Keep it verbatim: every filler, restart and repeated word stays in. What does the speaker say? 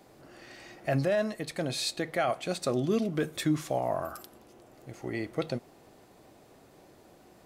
And then it's going to stick out just a little bit too far. If we put them